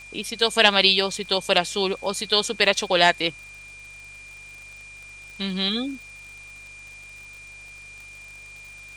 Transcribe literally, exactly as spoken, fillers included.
¿Y si todo fuera amarillo, o si todo fuera azul, o si todo supiera chocolate? Ujú.